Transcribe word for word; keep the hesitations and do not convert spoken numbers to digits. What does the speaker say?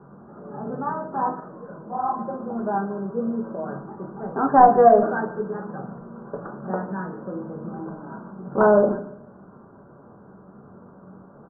As a matter of fact, while I'm thinking about it, I'm going to give you cards to take. Okay, great. If I forget them that night, so you can hand them out. Right.